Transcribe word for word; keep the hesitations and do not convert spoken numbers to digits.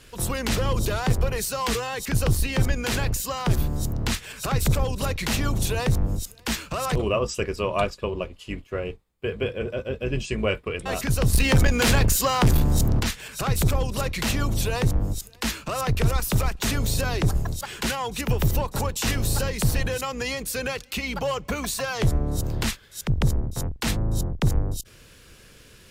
Swim pro dive, but it's alright, cause I'll see him in the next life. Ice cold like a cube tray. Like oh, that was sick as well. Ice cold like a cube tray. Bit, bit, a, a, an interesting way of putting that. Cause I'll see him in the next life. Ice cold like a cube tray. I like a ass fat you say. No, don't give a fuck what you say. Sitting on the internet keyboard pussy.